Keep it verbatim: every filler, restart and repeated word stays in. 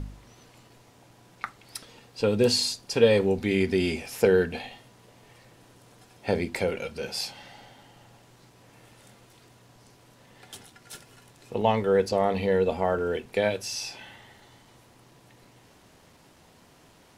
So this today will be the third heavy coat of this. The longer it's on here, the harder it gets.